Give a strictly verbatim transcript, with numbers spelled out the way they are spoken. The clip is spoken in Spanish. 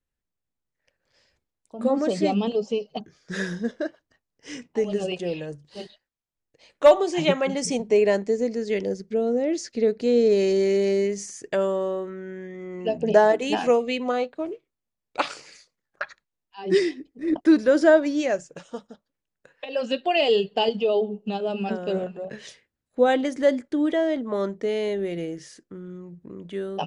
¿Cómo ¿Cómo se se... llaman los... i- Ah, de bueno, los dije. Jonas? Pues, ¿Cómo se ay, llaman los integrantes de los Jonas Brothers? Creo que es la um, Daddy, principal. Robbie, Michael. Ay, Tú lo sabías. me lo sé por el tal Joe, nada más, Ah, pero no. ¿cuál es la altura del monte Everest? Mm, yo